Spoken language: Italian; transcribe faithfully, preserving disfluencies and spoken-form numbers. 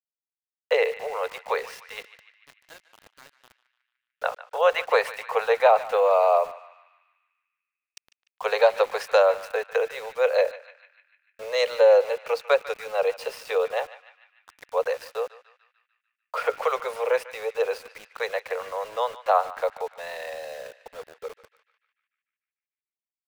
e uno di questi, no, uno di questi collegato a collegato a questa, questa lettera di Uber è nel, nel prospetto di una recessione, tipo adesso, quello che vorresti vedere su Bitcoin è che non, non tanca come, come Uber.